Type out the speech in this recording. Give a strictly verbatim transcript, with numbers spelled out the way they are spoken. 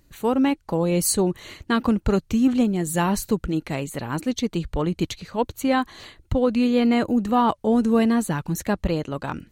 Forme koje su, nakon protivljenja zastupnika iz različitih političkih opcija, podijeljene u dva odvojena zakonska prijedloga.